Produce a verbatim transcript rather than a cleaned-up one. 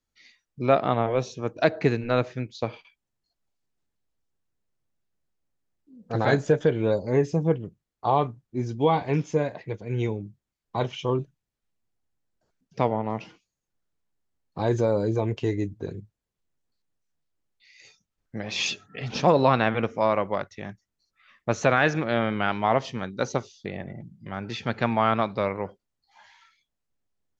لا انا بس بتاكد ان انا فهمت صح. انت انا عايز فاهم؟ اسافر عايز اسافر اقعد اسبوع انسى احنا في انهي يوم. عارف الشعور ده؟ طبعا عارف. عايز عايز اعمل كده جدا. ماشي ان شاء الله هنعمله في اقرب وقت يعني. بس انا عايز م- ما ما اعرفش، مع- للاسف يعني ما عنديش مكان معين اقدر اروح.